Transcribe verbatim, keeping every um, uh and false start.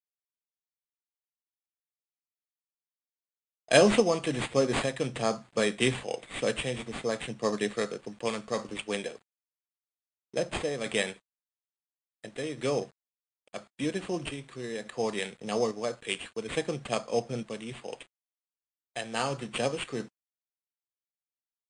I also want to display the second tab by default, so I changed the selection property for the component properties window. Let's save again. And there you go. A beautiful jQuery accordion in our web page with the second tab opened by default. And now the JavaScript